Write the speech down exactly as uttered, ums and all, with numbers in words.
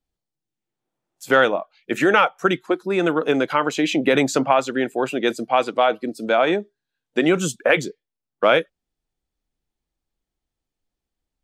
It's very low. If you're not pretty quickly in the in the conversation getting some positive reinforcement, getting some positive vibes, getting some value, then you'll just exit, right?